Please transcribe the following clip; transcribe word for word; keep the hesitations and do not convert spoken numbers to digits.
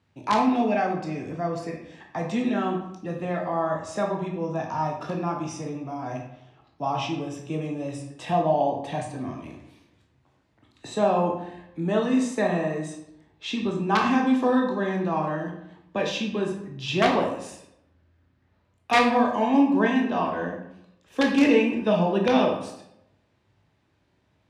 I don't know what I would do if I was sitting. I do know that there are several people that I could not be sitting by while she was giving this tell-all testimony. So Millie says she was not happy for her granddaughter, but she was jealous of her own granddaughter for getting the Holy Ghost.